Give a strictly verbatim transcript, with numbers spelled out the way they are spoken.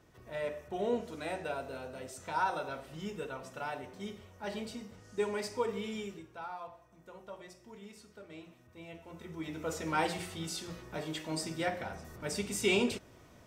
é, ponto, né, da, da, da escala, da vida da Austrália aqui, a gente deu uma escolhida e tal. Então talvez por isso também tenha contribuído para ser mais difícil a gente conseguir a casa. Mas fique ciente